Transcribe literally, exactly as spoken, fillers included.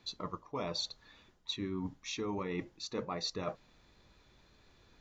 a request to show a step-by-step